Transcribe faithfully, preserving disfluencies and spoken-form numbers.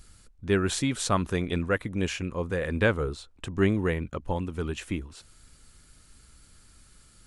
They receive something in recognition of their endeavors to bring rain upon the village fields.